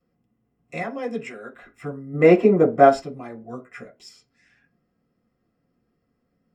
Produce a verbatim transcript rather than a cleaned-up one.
Am I the jerk for making the best of my work trips?